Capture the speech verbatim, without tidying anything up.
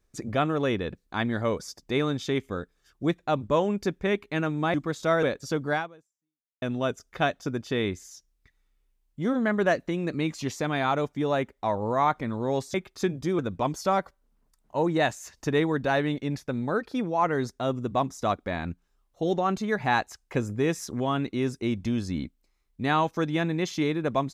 Gun Related. I'm your host, Dalen Schaefer, with a bone to pick and a mighty superstar. So grab it and let's cut to the chase. You remember that thing that makes your semi-auto feel like a rock and roll stick to do with the bump stock? Oh yes, today we're diving into the murky waters of the bump stock ban. Hold on to your hats, because this one is a doozy. Now, for the uninitiated, a bump